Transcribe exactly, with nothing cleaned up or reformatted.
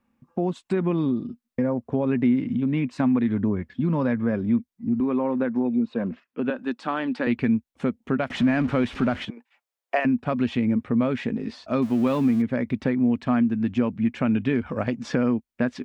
postable, you know, quality, you need somebody to do it. You know that well. You you do a lot of that work yourself. But the, the time taken for production and post-production and publishing and promotion is overwhelming. In fact, it could take more time than the job you're trying to do, right? So that's